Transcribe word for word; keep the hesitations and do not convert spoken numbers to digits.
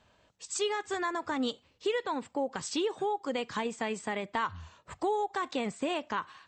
しちがつなのかにヒルトン福岡シーホークで開催された福岡県製菓